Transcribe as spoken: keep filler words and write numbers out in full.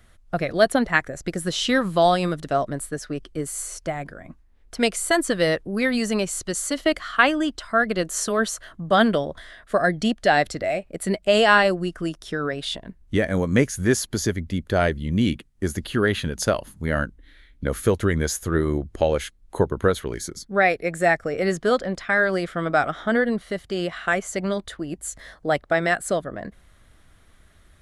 Okay, let's unpack this because the sheer volume of developments this week is staggering. To make sense of it, we're using a specific, highly targeted source bundle for our deep dive today. It's an A I weekly curation. Yeah, and what makes this specific deep dive unique is the curation itself. We aren't, you know, filtering this through polished corporate press releases. Right, exactly. It is built entirely from about one hundred fifty high-signal tweets liked by Matt Silverman.